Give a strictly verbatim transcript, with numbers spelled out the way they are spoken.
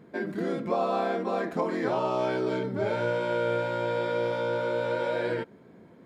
And goodbye, my Coney Island Bay.